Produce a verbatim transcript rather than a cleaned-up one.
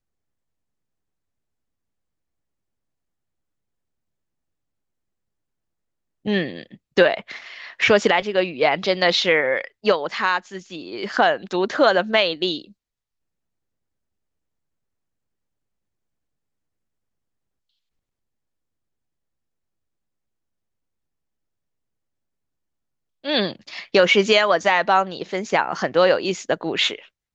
嗯，对，说起来这个语言真的是有它自己很独特的魅力。嗯，有时间我再帮你分享很多有意思的故事。